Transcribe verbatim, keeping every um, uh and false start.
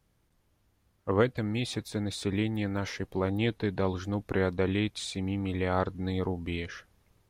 В этом месяце население нашей планеты должно преодолеть семимиллиардный рубеж.